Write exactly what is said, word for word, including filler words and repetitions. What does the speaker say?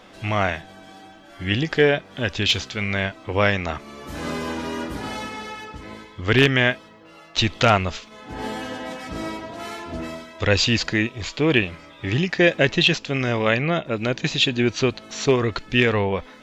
Май. Великая Отечественная война. Время титанов. В российской истории Великая Отечественная война тысяча девятьсот сорок первого